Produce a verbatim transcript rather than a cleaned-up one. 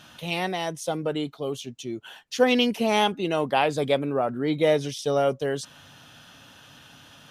can add somebody closer to training camp. You know, guys like Evan Rodriguez are still out there.